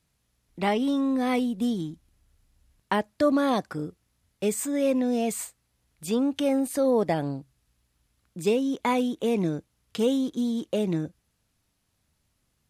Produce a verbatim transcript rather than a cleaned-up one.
ライン アイディー アットマーク エスエヌエス 人権相談 ジェイアイエヌケーイーエヌ